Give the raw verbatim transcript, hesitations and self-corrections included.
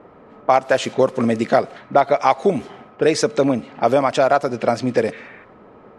partea și corpul medical. Dacă acum, trei săptămâni, avem acea rată de transmitere